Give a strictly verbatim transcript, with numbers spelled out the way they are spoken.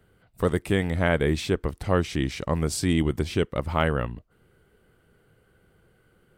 For the king had a ship of Tarshish on the sea with the ship of Hiram.